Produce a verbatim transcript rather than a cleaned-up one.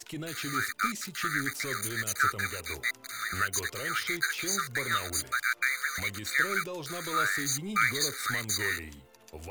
начали в тысяча девятьсот двенадцатом году, на год раньше, чем в Барнауле. Магистраль должна была соединить город с Монголией.